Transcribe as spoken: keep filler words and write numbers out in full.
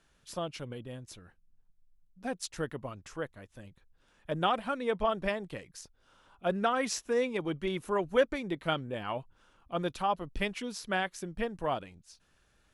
Sancho made answer, "That's trick upon trick, I think, and not honey upon pancakes. A nice thing it would be for a whipping to come now, on the top of pinches, smacks, and pin proddings."